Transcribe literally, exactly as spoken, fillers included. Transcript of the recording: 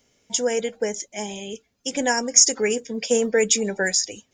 He graduated with a economics degree from Cambridge University.